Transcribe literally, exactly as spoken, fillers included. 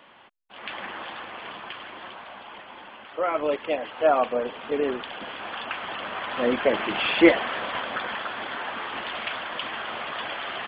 Probably can't tell, but it is. No, you can't see shit.